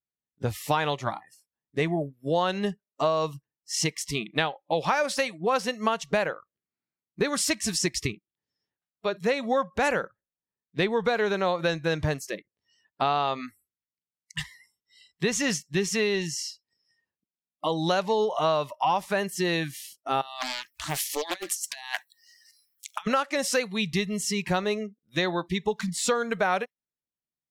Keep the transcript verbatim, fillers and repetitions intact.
the final drive. They were one of sixteen. Now, Ohio State wasn't much better. They were six of sixteen. But they were better. They were better than than, than Penn State. Um, this is this is a level of offensive uh, performance that I'm not going to say we didn't see coming. There were people concerned about it.